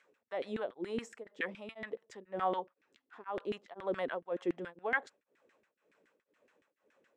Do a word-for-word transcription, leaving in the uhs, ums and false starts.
that you at least get your hand to know how each element of what you're doing works.